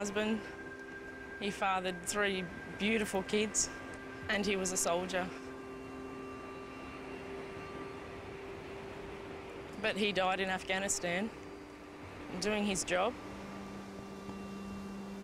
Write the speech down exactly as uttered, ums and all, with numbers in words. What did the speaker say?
Husband, he fathered three beautiful kids, and he was a soldier. But he died in Afghanistan, doing his job.